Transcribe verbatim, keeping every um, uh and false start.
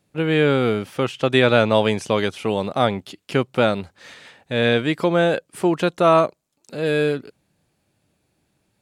Det är ju första delen av inslaget från Ankkuppen. Eh, vi kommer fortsätta... Eh,